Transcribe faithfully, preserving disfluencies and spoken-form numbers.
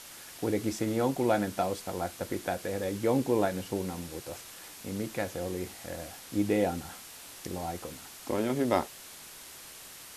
kuitenkin siinä jonkunlainen taustalla, että pitää tehdä jonkunlainen suunnanmuutos, niin mikä se oli ideana silloin aikoinaan? Toi on hyvä,